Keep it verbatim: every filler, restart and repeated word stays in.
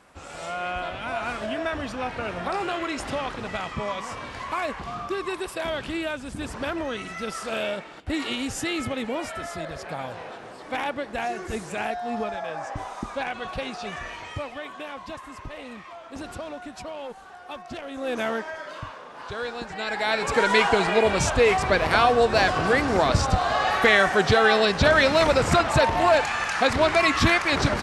Uh, your memory's a lot better than mine. I don't know what he's talking about, boss. I, this, this Eric, he has this, this memory. Just uh, he, he sees what he wants to see, this guy. Fabric, that's exactly what it is. Fabrications. But right now, Justice Payne is in total control of Jerry Lynn, Eric. Jerry Lynn's not a guy that's going to make those little mistakes, but how will that ring rust fare for Jerry Lynn? Jerry Lynn with a sunset flip has won many championships.